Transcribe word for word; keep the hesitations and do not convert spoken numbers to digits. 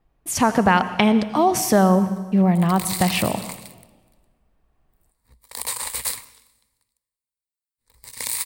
Let's talk about and also you are not special.